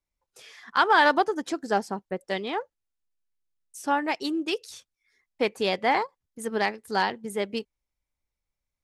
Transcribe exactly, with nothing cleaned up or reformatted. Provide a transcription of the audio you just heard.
Ama arabada da çok güzel sohbet dönüyor. Sonra indik Fethiye'de. Bizi bıraktılar. Bize bir